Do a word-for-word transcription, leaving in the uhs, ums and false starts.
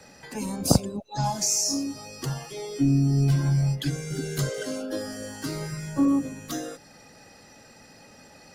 And to us,